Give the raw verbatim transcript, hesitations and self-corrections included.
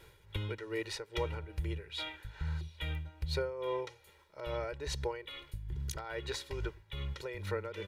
with a radius of one hundred meters. So uh, at this point, I just flew the plane for another